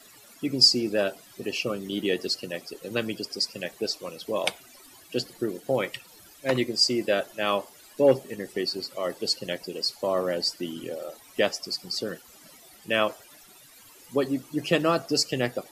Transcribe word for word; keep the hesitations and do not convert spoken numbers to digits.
you can see that it is showing media disconnected. And let me just disconnect this one as well, just to prove a point. And you can see that now both interfaces are disconnected as far as the uh, guest is concerned. Now, what you, you cannot disconnect the